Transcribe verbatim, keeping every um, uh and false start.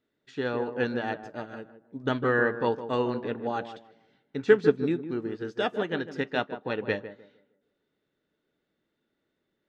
show in that uh, number both owned and watched. In terms of nuke movies, it's definitely going to tick up quite a bit.